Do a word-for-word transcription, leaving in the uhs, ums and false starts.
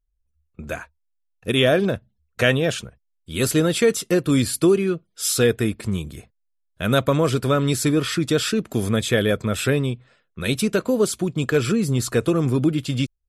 Да. Реально? Конечно. Если начать эту историю с этой книги. Она поможет вам не совершить ошибку в начале отношений, найти такого спутника жизни, с которым вы будете